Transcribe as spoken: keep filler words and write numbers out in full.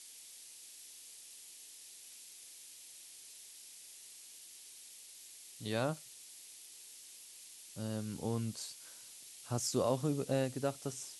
Ja. Ähm, und hast du auch über, äh, gedacht, dass